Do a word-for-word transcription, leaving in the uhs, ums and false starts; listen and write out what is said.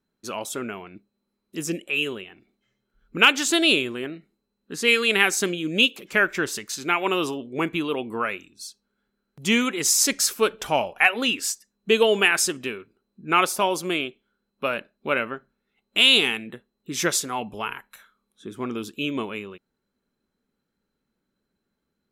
is also known, is an alien. But not just any alien. This alien has some unique characteristics. He's not one of those wimpy little grays. Dude is six foot tall, at least. Big old massive dude. Not as tall as me, but whatever. And he's dressed in all black. So he's one of those emo aliens.